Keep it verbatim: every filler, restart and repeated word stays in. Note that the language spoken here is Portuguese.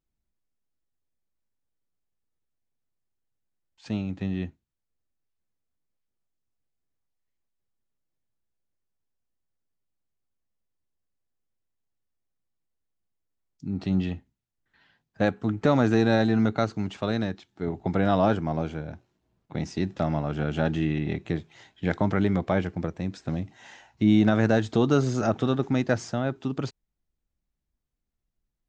Sim, entendi. Entendi. É, pô, então, mas aí ali no meu caso, como eu te falei, né? Tipo, eu comprei na loja, uma loja conhecida, tá? Uma loja já de. Que a gente já compra ali, meu pai já compra há tempos também. E na verdade, todas, a, toda a documentação é tudo pra